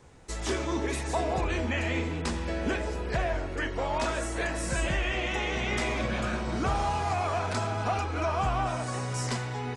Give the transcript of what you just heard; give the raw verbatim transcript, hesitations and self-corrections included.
To his holy name, lift every voice and sing.